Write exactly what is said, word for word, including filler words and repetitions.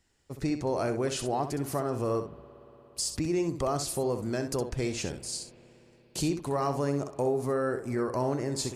of people I wish walked in front of a speeding bus full of mental patients. Keep groveling over your own insecurities.